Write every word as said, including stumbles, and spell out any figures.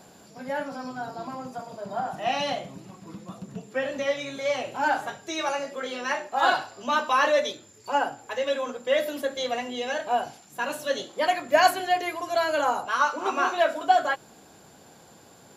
முப்பெருந்தேவிகளே சக்தி வழங்கக்கூடியவர் உமா பார்வதி. அதே மாதிரி உனக்கு பேசும் சக்தியை வழங்கியவர் சரஸ்வதி. எனக்கு பேசும் சக்தியை கொடுக்குறாங்களா?